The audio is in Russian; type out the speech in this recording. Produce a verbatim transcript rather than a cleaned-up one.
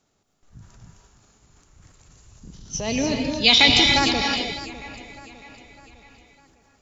Салют, я хочу какать.